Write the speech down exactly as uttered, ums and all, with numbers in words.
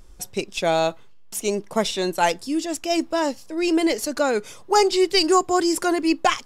picture, asking questions like, you just gave birth three minutes ago. When do you think your body's going to be back